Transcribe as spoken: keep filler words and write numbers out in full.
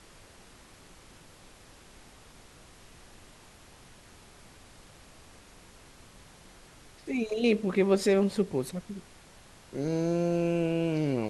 Sim, porque você, vamos supor, só que- Hum,